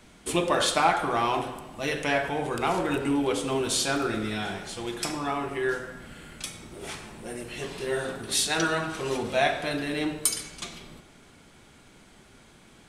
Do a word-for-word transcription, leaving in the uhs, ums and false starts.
Flip our stock around, lay it back over. Now we're going to do what's known as centering the eye. So we come around here, let him hit there, we center him, put a little back bend in him.